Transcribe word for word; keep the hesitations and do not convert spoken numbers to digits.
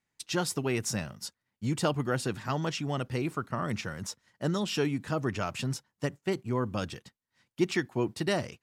It's just the way it sounds. You tell Progressive how much you want to pay for car insurance, and they'll show you coverage options that fit your budget. Get your quote today